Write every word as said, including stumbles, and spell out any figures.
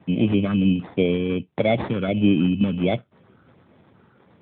używanym w prasie, radiu i mediach.